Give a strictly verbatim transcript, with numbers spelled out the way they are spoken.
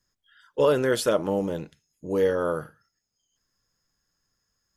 Well, and there's that moment where